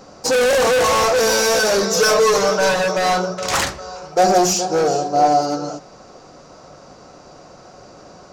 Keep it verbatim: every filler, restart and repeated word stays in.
ای جوان من بهشت من